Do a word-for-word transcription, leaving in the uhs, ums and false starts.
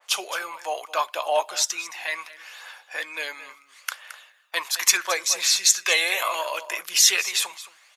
laboratorium, hvor doktor Augustin, han, han, øhm, han skal tilbringe sine sidste dage, og, og det, vi ser det i sådan